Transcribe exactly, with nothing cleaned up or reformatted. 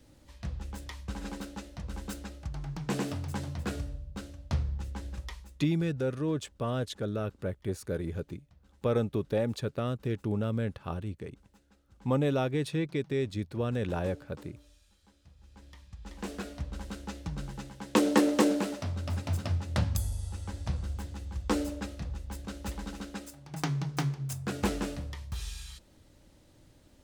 ટીમે દરરોજ પાંચ કલાક પ્રેક્ટિસ કરી હતી, પરંતુ તેમ છતાં તે ટુર્નામેન્ટ હારી ગઈ. મને લાગે છે કે તે જીતવાને લાયક હતી.